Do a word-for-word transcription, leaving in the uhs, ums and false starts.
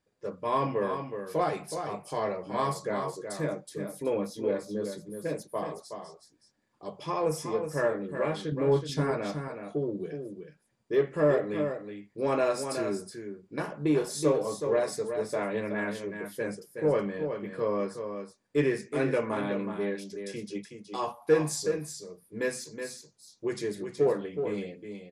The bomber, bomber flights, flights are part of Moscow's attempt to influence U S missile defense policies. A policy apparently Russia, North China are cool with. They apparently, they apparently want us want to, us to not be so, so aggressive with our international, international defense deployment, deployment because, because it is it undermining, undermining their strategic, strategic offensive, offensive missiles, missiles, which is reportedly being